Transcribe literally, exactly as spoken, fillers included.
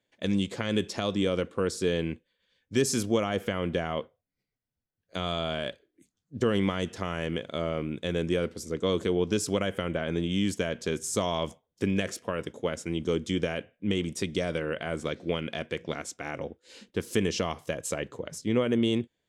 And then you kind of tell the other person, this is what I found out uh, during my time. Um, and then the other person's like, oh, okay, well, this is what I found out. And then you use that to solve the next part of the quest. And you go do that maybe together as like one epic last battle to finish off that side quest. You know what I mean?